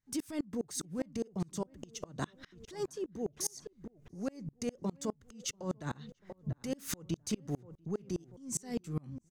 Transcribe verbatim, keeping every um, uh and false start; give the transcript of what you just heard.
different books wey dey on top each other. Plenty books wey dey on top each other dey for the table wey dey inside room.